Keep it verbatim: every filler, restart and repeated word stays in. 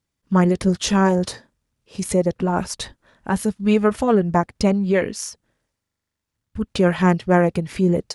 "My little child," he said at last, as if we were fallen back ten years. "Put your hand where I can feel it."